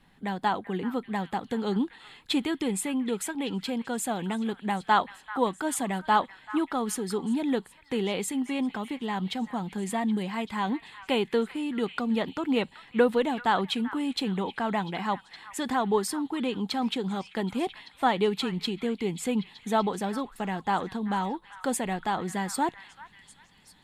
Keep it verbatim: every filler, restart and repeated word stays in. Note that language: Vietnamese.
đào tạo của lĩnh vực đào tạo tương ứng. Chỉ tiêu tuyển sinh được xác định trên cơ sở năng lực đào tạo của cơ sở đào tạo, nhu cầu sử dụng nhân lực, tỷ lệ sinh viên có việc làm trong khoảng thời gian mười hai tháng kể từ khi được công nhận tốt nghiệp đối với đào tạo chính quy trình độ cao đẳng đại học. Dự thảo bổ sung quy định trong trường hợp cần thiết phải điều chỉnh chỉ tiêu tuyển sinh do Bộ Giáo dục và Đào tạo thông báo cơ sở đào tạo rà soát